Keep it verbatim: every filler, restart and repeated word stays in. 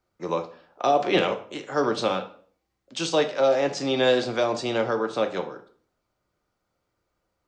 Good luck. Uh, but you know, Herbert's not just like uh, Antonina isn't Valentina. Herbert's not Gilbert.